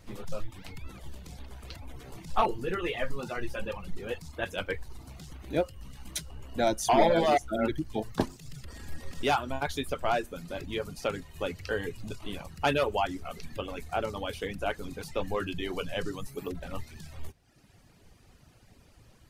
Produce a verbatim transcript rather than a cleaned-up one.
What's up? Oh, literally everyone's already said they want to do it. That's epic. Yep. That's all uh, people. Yeah, I'm actually surprised then that you haven't started, like, or, you know, I know why you haven't, but, like, I don't know why Shane's acting like there's still more to do when everyone's literally down.